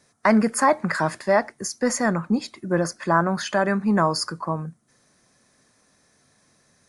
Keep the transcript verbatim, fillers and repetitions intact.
Ein Gezeitenkraftwerk ist bisher noch nicht über das Planungsstadium hinausgekommen.